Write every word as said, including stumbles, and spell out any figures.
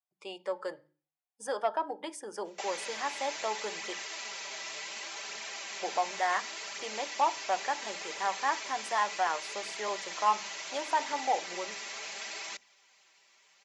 thì token. Dựa vào các mục đích sử dụng của xê hát zét Token Kit, bộ bóng đá, Team Sport và các ngành thể thao khác tham gia vào socio chấm com. Những fan hâm mộ muốn